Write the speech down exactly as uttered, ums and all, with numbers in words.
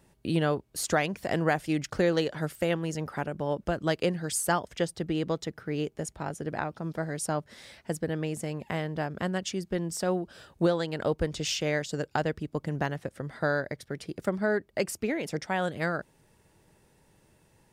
you know, strength and refuge. Clearly her family's incredible, but like in herself, just to be able to create this positive outcome for herself has been amazing. And um, and that she's been so willing and open to share so that other people can benefit from her expertise, from her experience, her trial and error.